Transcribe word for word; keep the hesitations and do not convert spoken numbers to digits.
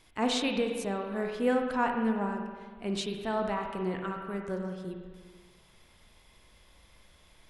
As she did so, her heel caught in the rug, and she fell back in an awkward little heap.